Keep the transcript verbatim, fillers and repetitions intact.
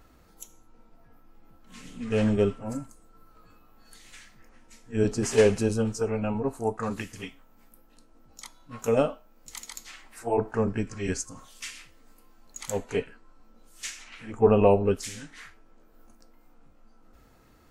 దేనికి వెళ్తాము, ఇది వచ్చేసి adjacent survey number four twenty three, ఇక్కడ ఫోర్ ట్వంటీ త్రీ ఇస్తాం. ఓకే, ఇది కూడా లోపల వచ్చింది.